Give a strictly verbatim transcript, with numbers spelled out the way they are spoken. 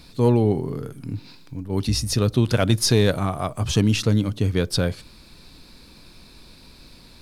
stolu dvoutisíciletou tradici a, a, a přemýšlení o těch věcech.